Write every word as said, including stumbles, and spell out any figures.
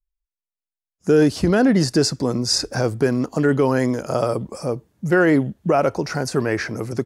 The humanities disciplines have been undergoing a, a very radical transformation over the